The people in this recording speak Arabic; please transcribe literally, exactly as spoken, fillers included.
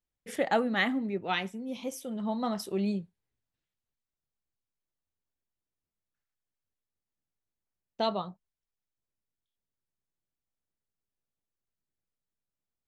بيفرق قوي معاهم، بيبقوا عايزين يحسوا ان هم مسؤولين. طبعا.